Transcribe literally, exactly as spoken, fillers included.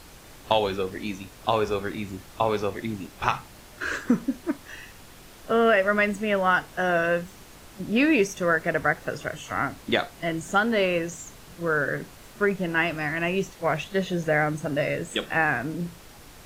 Always over easy. Always over easy. Always over easy. Pop. Oh, it reminds me a lot of... You used to work at a breakfast restaurant. Yeah. And Sundays were freaking nightmare. And I used to wash dishes there on Sundays. Yep. Um,